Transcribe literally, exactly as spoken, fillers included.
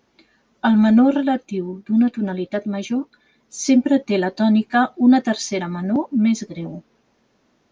El menor relatiu d'una tonalitat major sempre té la tònica una tercera menor més greu.